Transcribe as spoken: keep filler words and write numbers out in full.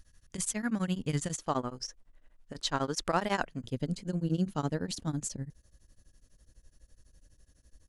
The ceremony is as follows. The child is brought out and given to the weaning father or sponsor.